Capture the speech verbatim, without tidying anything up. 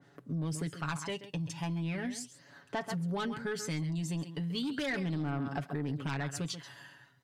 mostly plastic, in ten years. That's one person using the bare minimum of grooming products, which